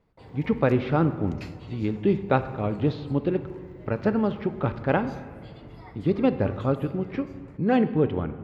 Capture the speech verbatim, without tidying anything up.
یہ چھ پریشان کن ییٚلہِ تُہۍ تتھ کالجس متعلق پرژن منٛز چھو کتھ کران ییٚتہِ مےٚ درخاست دیُتمُت چھُ نانہِ پٲٹھۍ ون۔